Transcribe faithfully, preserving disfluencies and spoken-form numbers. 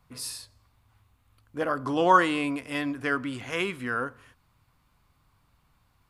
that are glorying in their behavior